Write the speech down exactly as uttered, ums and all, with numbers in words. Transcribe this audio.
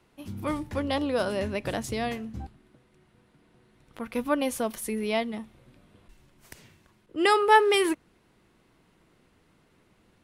Por poner algo de decoración. ¿Por qué pones obsidiana? ¡No mames!